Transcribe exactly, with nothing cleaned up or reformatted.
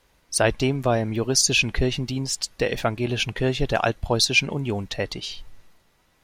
Seitdem war er im juristischen Kirchendienst der Evangelischen Kirche der Altpreußischen Union tätig.